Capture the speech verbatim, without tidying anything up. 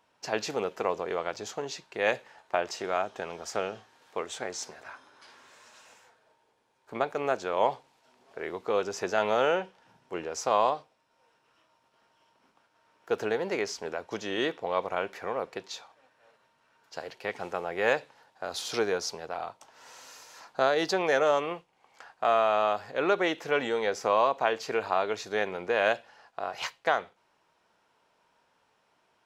잘 집어넣더라도 이와 같이 손쉽게 발치가 되는 것을 볼 수가 있습니다. 금방 끝나죠. 그리고 끄어져 세 장을 물려서 끝을 내면 되겠습니다. 굳이 봉합을 할 필요는 없겠죠. 자, 이렇게 간단하게 수술이 되었습니다. 이 정례는 엘리베이터를 이용해서 발치를 하악을 시도했는데 약간